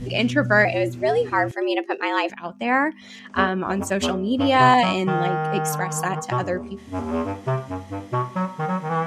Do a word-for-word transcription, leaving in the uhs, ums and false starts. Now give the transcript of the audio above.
Introvert, it was really hard for me to put my life out there um, on social media and like express that to other people.